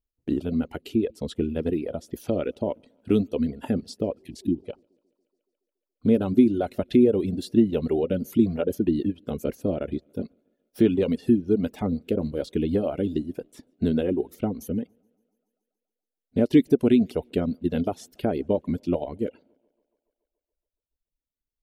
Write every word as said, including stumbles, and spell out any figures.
Bilen med paket som skulle levereras till företag runt om i min hemstad Karlskoga. Medan villakvarter och industriområden flimrade förbi utanför förarhytten fyllde jag mitt huvud med tankar om vad jag skulle göra i livet nu när det låg framför mig. När jag tryckte på ringklockan vid en lastkaj bakom ett lager